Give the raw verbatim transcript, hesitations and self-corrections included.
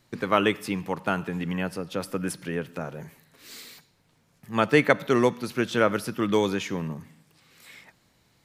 câteva lecții importante în dimineața aceasta despre iertare. Matei, capitolul optsprezece, la versetul douăzeci și unu.